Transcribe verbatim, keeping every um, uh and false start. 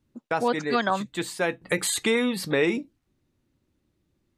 What's going on? She just said, excuse me.